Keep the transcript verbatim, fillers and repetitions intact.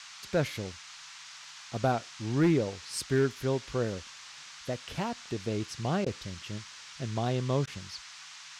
special about real Spirit-filled prayer that captivates my attention and my emotions.